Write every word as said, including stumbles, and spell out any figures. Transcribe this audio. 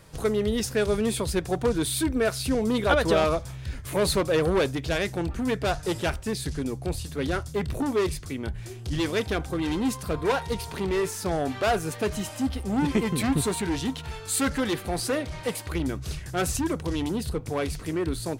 Le Premier ministre est revenu sur ses propos de submersion migratoire. Ah bah François Bayrou a déclaré qu'on ne pouvait pas écarter ce que nos concitoyens éprouvent et expriment. Il est vrai qu'un Premier ministre doit exprimer sans base statistique ni études sociologiques ce que les Français expriment. Ainsi, le Premier ministre pourra exprimer le sentiment